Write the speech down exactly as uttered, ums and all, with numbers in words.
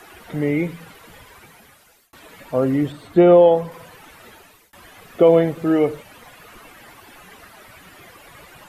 me? Are you still going through a